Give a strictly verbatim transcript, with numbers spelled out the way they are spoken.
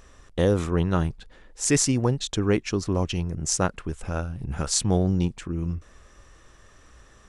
Every night, Sissy went to Rachel's lodging and sat with her in her small, neat room.